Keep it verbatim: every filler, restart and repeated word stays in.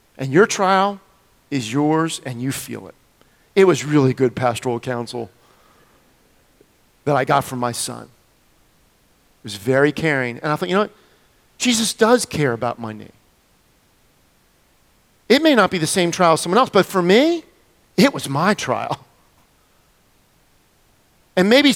And your trial is yours and you feel it. It was really good pastoral counsel that I got from my son. It was very caring. And I thought, you know what? Jesus does care about my knee. It may not be the same trial as someone else, but for me, it was my trial. And maybe